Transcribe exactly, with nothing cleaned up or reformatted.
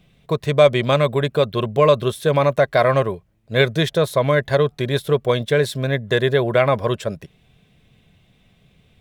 କୁ ଥିବା ବିମାନଗୁଡ଼ିକ ଦୁର୍ବଳ ଦୃଶ୍ୟମାନତା କାରଣରୁ ନିର୍ଦ୍ଦିଷ୍ଟ ସମୟଠାରୁ ତିରିଶ ରୁ ପଇଁଚାଳିଶ ମିନିଟ୍ ଡେରିରେ ଉଡ଼ାଣ ଭରୁଛନ୍ତି ।